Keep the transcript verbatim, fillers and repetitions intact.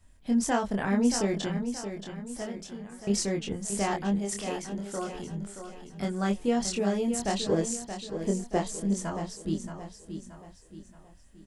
Himself an army Himself surgeon, army surgeon seventeen army surgeons sat on his case in the Philippines, and like the Australian specialists, confessed themselves beaten.